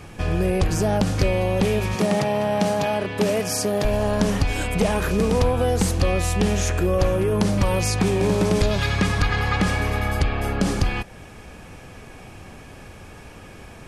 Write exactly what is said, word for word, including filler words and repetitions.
Ник заторів терпиться, вдягнув із посмішкою маску.